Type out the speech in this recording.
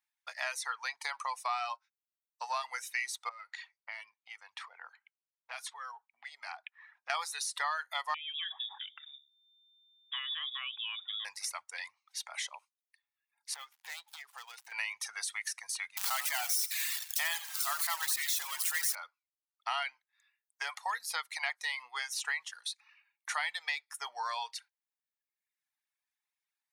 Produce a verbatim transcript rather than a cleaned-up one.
as her LinkedIn profile, along with Facebook and even Twitter. That's where we met. That was the start of our into something special. So thank you for listening to this week's Kintsugi podcast and our conversation with Teresa on the importance of connecting with strangers, trying to make the world